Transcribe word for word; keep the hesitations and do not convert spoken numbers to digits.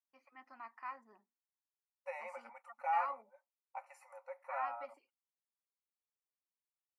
Aquecimento na casa? Tem, mas é Assim, muito caro, natural? né? Aquecimento é Ah, eu caro. pensei